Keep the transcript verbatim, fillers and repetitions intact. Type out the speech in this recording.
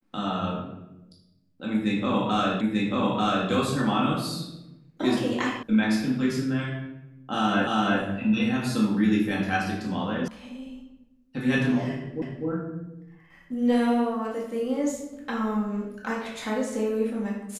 Uh, let me think. Oh, uh, let me think. Oh, uh, Dos Hermanos is Okay, I the Mexican place in there. Uh, uh, and they have some really fantastic tamales. Have you had tamales before? No, the thing is, um, I try to stay away from Mex